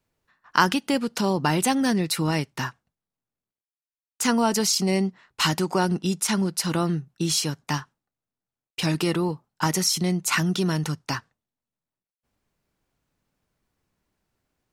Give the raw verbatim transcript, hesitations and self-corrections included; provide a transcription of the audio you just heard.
아기 때부터 말장난을 좋아했다. 창호 아저씨는 바둑왕 이창호처럼 이씨였다. 별개로 아저씨는 장기만 뒀다.